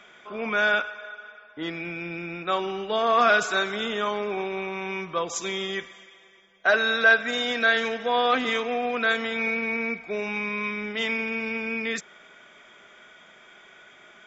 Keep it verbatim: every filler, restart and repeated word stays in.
كما إن الله سميع بصير الذين يظاهرون منكم من